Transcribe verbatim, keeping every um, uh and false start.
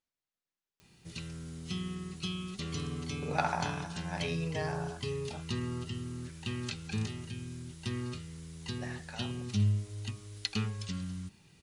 うわー、いいな。なんか